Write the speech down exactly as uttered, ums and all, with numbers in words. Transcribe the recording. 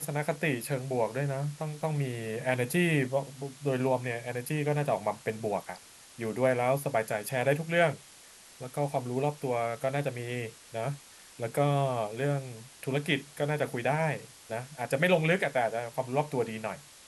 ศนคติเชิงบวกด้วยนะต้องต้องมี energy เพราะโดยรวมเนี่ย energy ก็น่าจะออกมาเป็นบวกอะอยู่ด้วยแล้วสบายใจแชร์ได้ทุกเรื่องแล้วก็ความรู้รอบตัวก็น่าจะมีนะแล้วก็เรื่องธุรกิจก็น่าจะคุยได้นะอาจจะไม่ลงลึกอะแต่อาจจะความรู้รอบตัวดีหน่อย